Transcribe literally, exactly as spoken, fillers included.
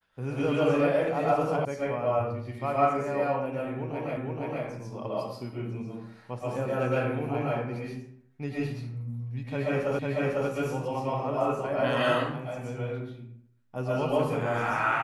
Das ist also echt alles abwegbar. Die Frage ist eher, ob deine Wohnheit, deine Wohnheit so abzuzügeln. So. Was ist eher deine Wohnheit, nicht, nicht, nicht, wie kann ich das, kann ich das Beste draus machen, alles auf eine einzelne Welt. Also, was ist ja